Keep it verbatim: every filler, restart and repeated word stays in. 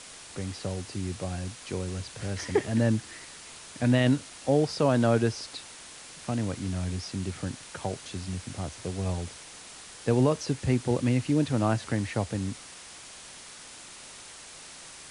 being sold to you by a joyless person. And then, and then also I noticed, funny what you notice in different cultures in different parts of the world. There were lots of people. I mean, if you went to an ice cream shop in